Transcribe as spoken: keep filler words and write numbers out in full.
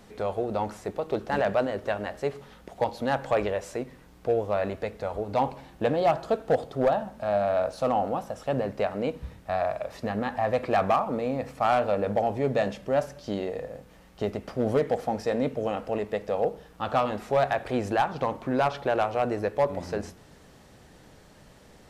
pectoraux. Donc, ce n'est pas tout le temps la bonne alternative pour continuer à progresser pour euh, les pectoraux. Donc, le meilleur truc pour toi, euh, selon moi, ça serait d'alterner euh, finalement avec la barre, mais faire le bon vieux bench press qui, euh, qui a été prouvé pour fonctionner pour, pour les pectoraux. Encore une fois, à prise large, donc plus large que la largeur des épaules pour mmh. celle-ci.